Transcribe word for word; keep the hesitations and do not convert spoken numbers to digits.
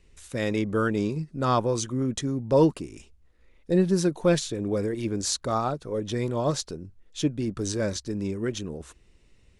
Fanny Burney novels grew too bulky, and it is a question whether even Scott or Jane Austen should be possessed in the original.